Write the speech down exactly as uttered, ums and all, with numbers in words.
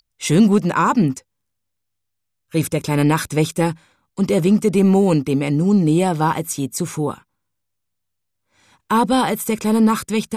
»Schönen guten Abend«, rief der kleine Nachtwächter, und er winkte dem Mond, dem er nun näher war als je zuvor. Aber als der kleine Nachtwächter